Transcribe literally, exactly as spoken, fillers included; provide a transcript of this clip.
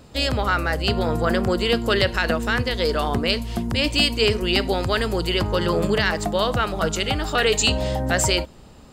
محمدی به عنوان مدیر کل پدافند غیرعامل، مهدی دهرویه به عنوان مدیر کل امور اتباع و مهاجرین خارجی و سید